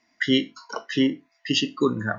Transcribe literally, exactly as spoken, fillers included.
พิทัพพิพิชิตกุลครับ